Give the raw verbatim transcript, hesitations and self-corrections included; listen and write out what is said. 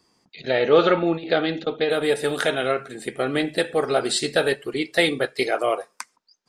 El aeródromo únicamente opera aviación general, principalmente por la visita de turistas e investigadores.